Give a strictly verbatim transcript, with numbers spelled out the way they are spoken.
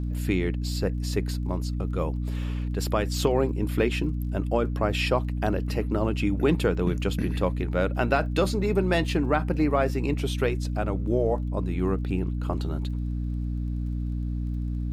feared six months ago. Despite soaring inflation, an oil price shock and a technology winter that we've just been talking about. And that doesn't even mention rapidly rising interest rates and a war on the European continent.